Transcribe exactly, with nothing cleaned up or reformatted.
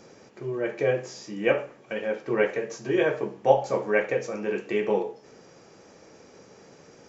Two rackets, yup, I have two rackets. Do you have a box of rackets under the table?